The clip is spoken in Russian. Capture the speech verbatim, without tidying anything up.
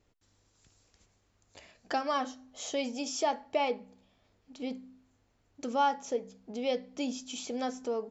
камаз шестьдесят пять двадцать две тысячи семнадцатого года